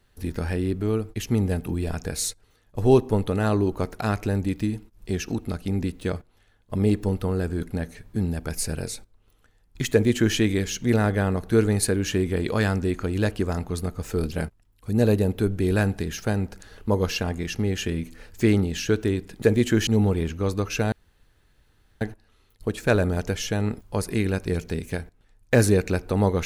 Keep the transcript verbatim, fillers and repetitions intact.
a helyéből, és mindent újjá tesz. A holdponton állókat átlendíti, és útnak indítja, a mélyponton levőknek ünnepet szerez. Isten dicsőséges világának törvényszerűségei, ajándékai lekívánkoznak a földre, hogy ne legyen többé lent és fent, magasság és mélység, fény és sötét, Isten dicsőség, nyomor és gazdagság, hogy felemeltessen az élet értéke. Ezért lett a magas